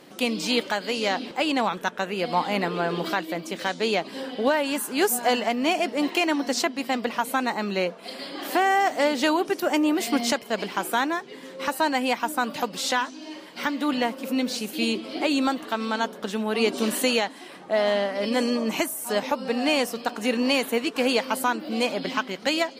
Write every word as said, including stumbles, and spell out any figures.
كان تجي قضية أي نوع من قضية أين مخالفة انتخابية ويسأل النائب إن كان متشبثا بالحصانة أم لا، فجاوبته أني مش متشبثة بالحصانة. حصانة هي حصانة حب الشعب. الحمد لله كيف نمشي في أي منطقة من مناطق الجمهورية التونسية نحس حب الناس وتقدير الناس، هذيك هي حصانة النائب الحقيقية.